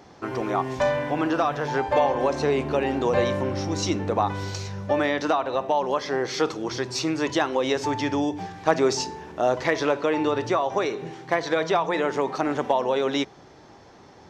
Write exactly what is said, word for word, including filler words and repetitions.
很重要。我们知道这是保罗写给哥林多的一封书信，对吧？我们也知道这个保罗是使徒，是亲自见过耶稣基督，他就呃开始了哥林多的教会。开始了教会的时候，可能是保罗有离